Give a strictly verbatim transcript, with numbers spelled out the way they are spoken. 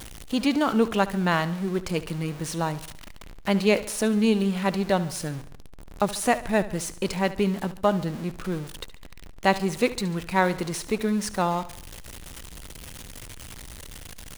He did not look like a man who would take a neighbour's life, and yet so nearly had he done so. Of set purpose it had been abundantly proved that his victim would carry the disfiguring scar